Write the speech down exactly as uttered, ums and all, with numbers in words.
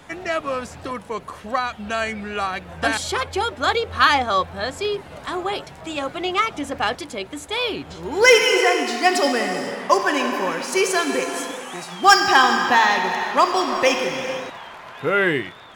I never have stood for crap name like that. Oh, shut your bloody pie hole, Percy. Oh, wait. The opening act is about to take the stage. Ladies and gentlemen, opening for See Some Bits, this one-pound bag of crumbled bacon. Hey,